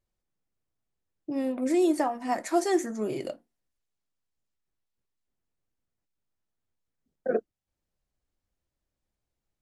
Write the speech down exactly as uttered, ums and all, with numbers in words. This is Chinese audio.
嗯，不是印象派，超现实主义的。